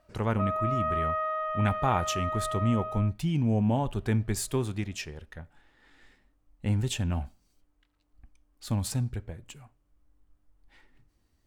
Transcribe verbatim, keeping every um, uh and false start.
trovare un equilibrio, una pace in questo mio continuo moto tempestoso di ricerca. E invece no, sono sempre peggio.